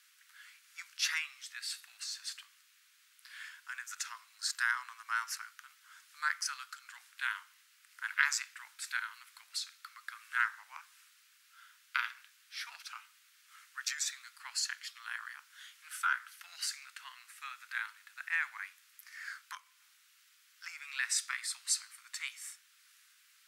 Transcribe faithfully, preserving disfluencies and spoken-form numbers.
You change this force system. And if the tongue's down and the mouth's open, the maxilla can drop down. And as it drops down, of course, it can become narrower and shorter, reducing the cross-sectional area, in fact, forcing the tongue further down into the airway, but leaving less space also for the teeth.